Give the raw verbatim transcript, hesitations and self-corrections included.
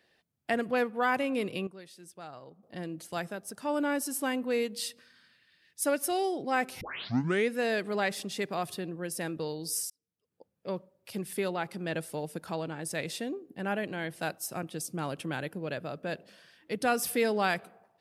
And we're writing in English as well. And like that's a colonizer's language. So it's all like the relationship often resembles or can feel like a metaphor for colonization. And I don't know if that's, I'm just melodramatic or whatever, but it does feel like